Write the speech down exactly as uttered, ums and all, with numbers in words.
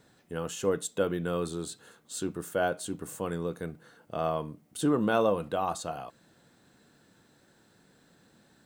You know, short, stubby noses, super fat, super funny looking, um, super mellow and docile.